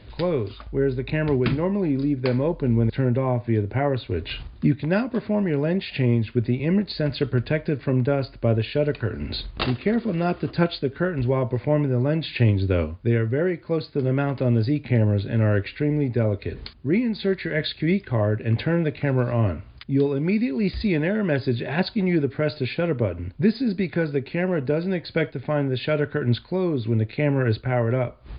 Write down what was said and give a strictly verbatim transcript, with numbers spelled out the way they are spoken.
closed, whereas the camera would normally leave them open when turned off via the power switch. You can now perform your lens change with the image sensor protected from dust by the shutter curtains. Be careful not to touch the curtains while performing the lens change though. They are very close to the mount on the Z cameras and are extremely delicate. Reinsert your X Q E card and turn the camera on. You'll immediately see an error message asking you to press the shutter button. This is because the camera doesn't expect to find the shutter curtains closed when the camera is powered up.